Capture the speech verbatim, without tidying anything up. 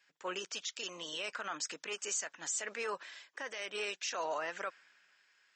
politički ni ekonomski pritisak na Srbiju kada je riječ o Evropskoj